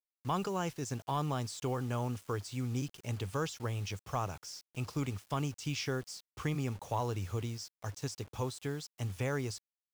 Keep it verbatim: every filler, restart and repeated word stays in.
Mongolife is an online store known for its unique and diverse range of products, including funny t-shirts, premium quality hoodies, artistic posters, and various